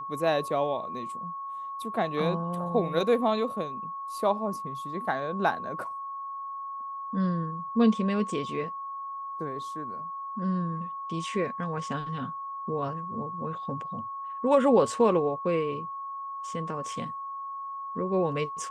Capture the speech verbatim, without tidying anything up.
不再交往那种，就感觉哄着哦，对方就很消耗情绪，就感觉懒得搞。嗯，问题没有解决。对，是的。嗯，的确，让我想想，我我我哄不哄？如果是我错了，我会先道歉；如果我没错。